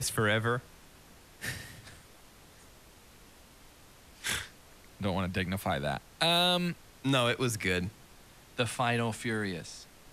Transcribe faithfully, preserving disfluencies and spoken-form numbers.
It's forever. Don't want to dignify that. Um, no, it was good. The Final Furious.